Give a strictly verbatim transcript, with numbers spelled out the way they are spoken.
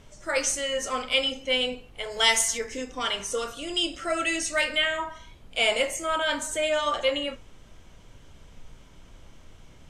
prices on anything unless you're couponing. So if you need produce right now and it's not on sale at any of